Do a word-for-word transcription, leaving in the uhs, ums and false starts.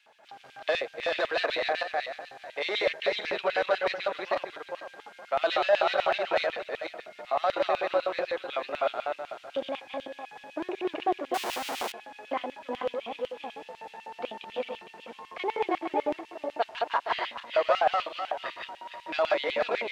ஏய் என்ன பிளாரியா daily at least ரெண்டு மணி நேரம் பேசினா பேசி விடுவோம் காலையில ஆறு மணிக்கு ட்ரையர் ஆறு மணிக்கு வந்து பேசி எடுத்துலாம்னா இல்ல நம்ம ஏன்